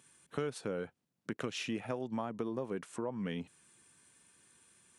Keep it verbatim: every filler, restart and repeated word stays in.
hurt her, because she held my beloved from me.